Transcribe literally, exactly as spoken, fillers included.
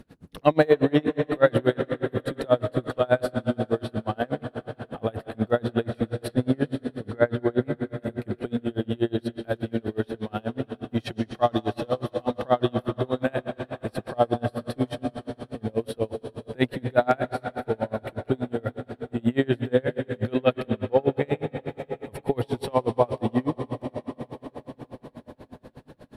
I'm Ed Reed, graduated from the two thousand two class at the University of Miami. I'd like to congratulate you seniors for graduating and completing your years at the University of Miami. You should be proud of yourselves. I'm proud of you for doing that. It's a private institution, you know, so thank you guys for completing your, your years there. Good luck in the bowl game. Of course, it's all about the youth.